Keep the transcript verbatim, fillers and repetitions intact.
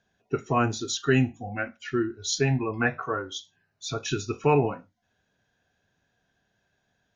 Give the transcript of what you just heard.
defines the screen format through assembler macros such as the following.